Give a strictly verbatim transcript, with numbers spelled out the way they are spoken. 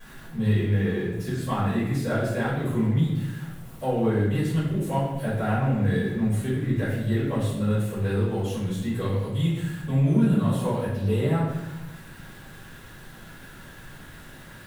med en øh, tilsvarende ikke særlig stærk økonomi. Og øh, vi har simpelthen brug for, at der er nogle, øh, nogle frivillige, der kan hjælpe os med at få lavet vores journalistik og, og give nogle muligheder også for at lære